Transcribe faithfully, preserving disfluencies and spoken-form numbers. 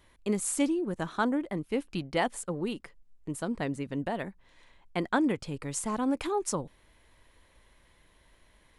In a city with one hundred fifty deaths a week, and sometimes even better, an undertaker sat on the council.